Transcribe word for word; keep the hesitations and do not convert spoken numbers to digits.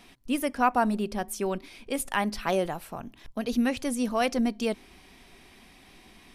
Diese Körpermeditation ist ein Teil davon und ich möchte sie heute mit dir